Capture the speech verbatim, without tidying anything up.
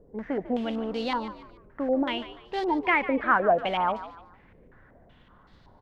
หนังสือภูมิวันนี้หรือยังรู้ไหมเรื่องน้องกายเป็นข่าวใหญ่ไปแล้ว